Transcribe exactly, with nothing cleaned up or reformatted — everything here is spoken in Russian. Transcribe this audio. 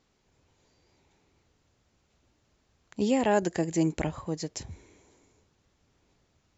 я рада как день проходит